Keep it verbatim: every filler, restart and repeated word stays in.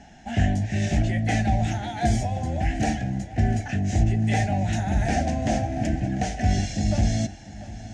Here in Ohio, here in Ohio.